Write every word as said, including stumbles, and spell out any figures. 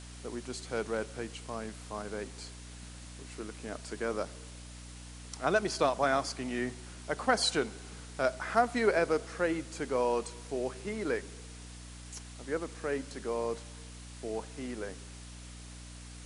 that we just heard read, page five fifty-eight, which we're looking at together. And let me start by asking you a question. Uh, have you ever prayed to God for healing? Have you ever prayed to God for healing?